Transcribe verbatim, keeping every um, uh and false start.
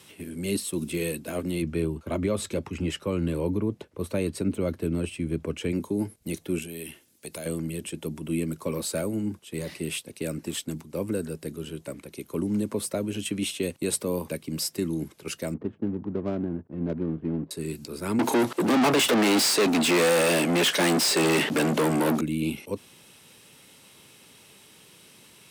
W miejscu, gdzie dawniej był hrabiowski, a później szkolny ogród, powstaje Centrum Aktywności i Wypoczynku. Niektórzy pytają mnie, czy to budujemy koloseum, czy jakieś takie antyczne budowle, dlatego że tam takie kolumny powstały. Rzeczywiście jest to w takim stylu troszkę antycznym wybudowanym, nawiązujący do zamku. No, ma być to miejsce, gdzie mieszkańcy będą mogli od